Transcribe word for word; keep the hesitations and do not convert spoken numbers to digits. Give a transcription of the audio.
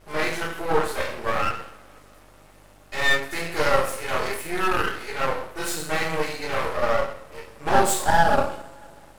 major chords that you learn. And think of, you know, if you're, you know, this is mainly, you know, uh, most all